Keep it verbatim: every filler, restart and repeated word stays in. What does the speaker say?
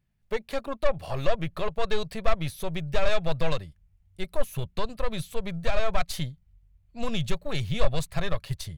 ଅପେକ୍ଷାକୃତ ଭଲ ବିକଳ୍ପ ଦେଉଥିବା ବିଶ୍ୱବିଦ୍ୟାଳୟ ବଦଳରେ ଏକ ସ୍ୱତନ୍ତ୍ର ବିଶ୍ୱବିଦ୍ୟାଳୟ ବାଛି ମୁଁ ନିଜକୁ ଏହି ଅବସ୍ଥାରେ ରଖିଛି।